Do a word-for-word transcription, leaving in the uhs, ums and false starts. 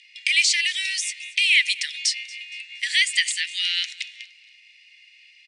Elle est chaleureuse et invitante. Reste à savoir.